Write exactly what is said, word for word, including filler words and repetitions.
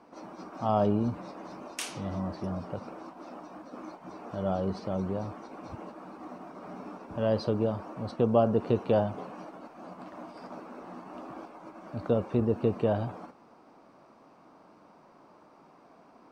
आई यहाँ से यहाँ तक, राइस आ गया, राइस हो गया। उसके बाद देखिए क्या है, उसके बाद फिर देखिए क्या है,